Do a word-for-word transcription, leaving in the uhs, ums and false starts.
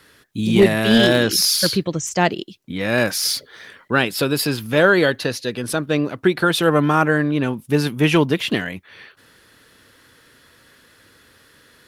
yes. would be for people to study. Yes. Right. So this is very artistic and something, a precursor of a modern, you know, vis- visual dictionary.